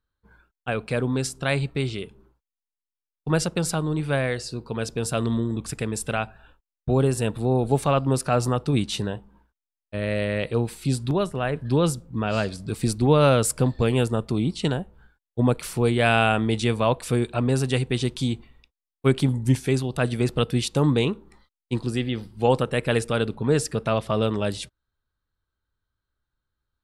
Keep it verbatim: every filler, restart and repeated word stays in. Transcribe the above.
Ah, eu quero mestrar R P G. Começa a pensar no universo, começa a pensar no mundo que você quer mestrar. Por exemplo, vou, vou falar dos meus casos na Twitch, né? É, eu fiz duas lives, duas my lives, eu fiz duas campanhas na Twitch, né? Uma que foi a medieval, que foi a mesa de R P G que foi o que me fez voltar de vez pra Twitch também. Inclusive, volta até aquela história do começo que eu tava falando lá de